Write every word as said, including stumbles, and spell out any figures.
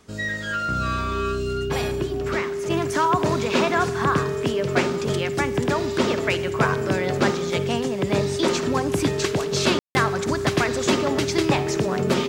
Be proud, stand tall, hold your head up high. Be a friend to your friends and don't be afraid to cry. Learn as much as you can and then each one teach one. Share knowledge with a friend so she can reach the next one.